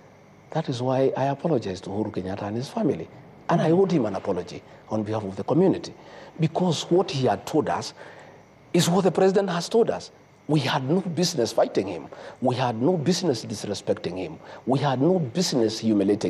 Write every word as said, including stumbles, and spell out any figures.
That is why I apologize to Uhuru Kenyatta and his family. And I owed him an apology on behalf of the community. Because what he had told us is what the president has told us. We had no business fighting him. We had no business disrespecting him. We had no business humiliating him.